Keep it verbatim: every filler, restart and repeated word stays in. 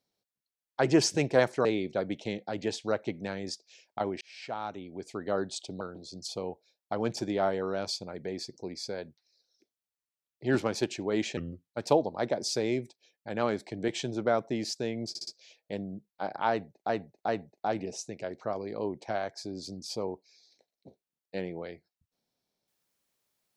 I just think after I saved, I became, I just recognized I was shoddy with regards to returns. And so I went to the I R S and I basically said, here's my situation. I told them I got saved. I know I have convictions about these things. And I, I, I, I, I just think I probably owe taxes. And so anyway,